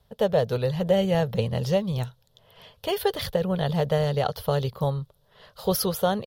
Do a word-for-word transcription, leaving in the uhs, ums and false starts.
وتبادل الهدايا بين الجميع. كيف تختارون الهدايا لأطفالكم؟ خصوصا